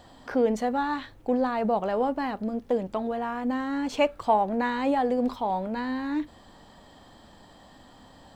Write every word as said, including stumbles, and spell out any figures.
คืนใช่ป่ะกูไลน์บอกแล้วว่าแบบมึงตื่นตรงเวลานะเช็คของนะอย่าลืมของนะ